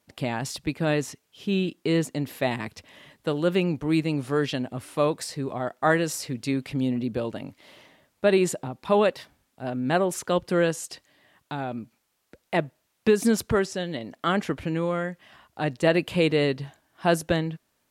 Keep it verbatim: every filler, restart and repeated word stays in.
podcast because he is, in fact, the living, breathing version of folks who are artists who do community building. But he's a poet, a metal sculptorist, um, a business person, an entrepreneur, a dedicated husband.